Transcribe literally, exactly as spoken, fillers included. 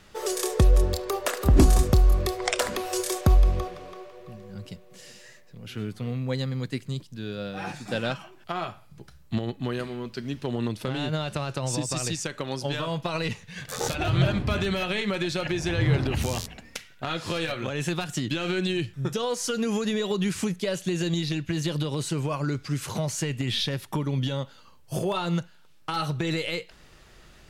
Ok. Je, ton moyen mémotechnique de euh, tout à l'heure. Ah, mon moyen mémotechnique pour mon nom de famille. Ah non, attends, attends, on va si, en si, parler. Si, ça commence bien. On va en parler. Ça n'a même pas démarré, il m'a déjà baisé la gueule deux fois. Incroyable. Bon allez, c'est parti. Bienvenue. Dans ce nouveau numéro du Foodcast, les amis, j'ai le plaisir de recevoir le plus français des chefs colombiens, Juan Arbelé.